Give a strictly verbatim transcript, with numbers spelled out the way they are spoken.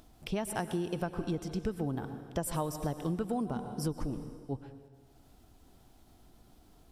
Kers A G evakuierte die Bewohner. Das Haus bleibt unbewohnbar, so Kuhn. Oh.